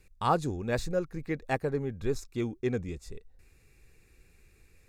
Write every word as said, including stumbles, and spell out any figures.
আজও national cricket একাডেমির dress কেউ এনে দিয়েছে